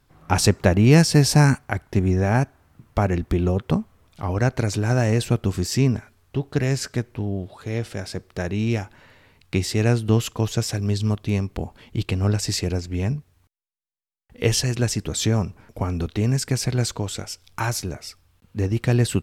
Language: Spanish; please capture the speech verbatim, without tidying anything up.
¿Aceptarías esa actividad para el piloto? Ahora traslada eso a tu oficina. ¿Tú crees que tu jefe aceptaría que hicieras dos cosas al mismo tiempo y que no las hicieras bien? Esa es la situación. Cuando tienes que hacer las cosas, hazlas. Dedícale su